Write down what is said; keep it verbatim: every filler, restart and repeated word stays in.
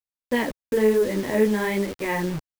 set blue in oh nine again.